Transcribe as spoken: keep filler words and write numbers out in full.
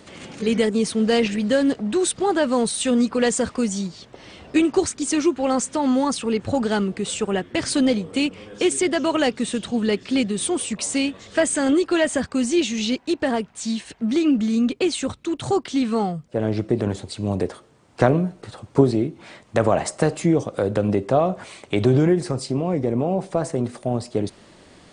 Les derniers sondages lui donnent douze points d'avance sur Nicolas Sarkozy. Une course qui se joue pour l'instant moins sur les programmes que sur la personnalité. Et c'est d'abord là que se trouve la clé de son succès, face à un Nicolas Sarkozy jugé hyperactif, bling-bling et surtout trop clivant. Alain Juppé donne le sentiment d'être calme, d'être posé, d'avoir la stature d'homme d'État et de donner le sentiment également face à une France qui a le